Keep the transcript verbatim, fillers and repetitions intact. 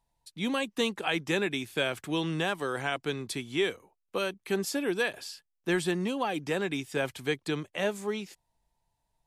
You might think identity theft will never happen to you, but consider this. There's a new identity theft victim every